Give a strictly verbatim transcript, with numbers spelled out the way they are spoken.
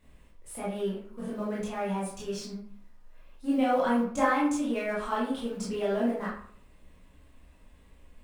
said he, with a momentary hesitation. "You know, I'm dying to hear of how you came to be alone in that